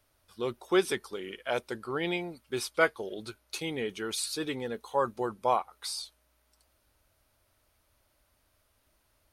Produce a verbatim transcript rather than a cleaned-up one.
look quizzically at the grinning, bespectacled teenager sitting in a cardboard box.